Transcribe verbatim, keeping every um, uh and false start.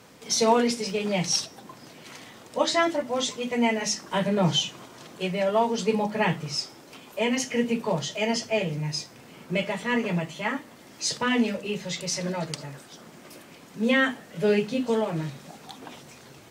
σε όλες τις γενιές. Ως άνθρωπος ήταν ένας αγνός, ιδεολόγος δημοκράτης, ένας κριτικός, ένας Έλληνας, με καθάρια ματιά, σπάνιο ήθος και σεμνότητα. Μια δωρική κολόνα.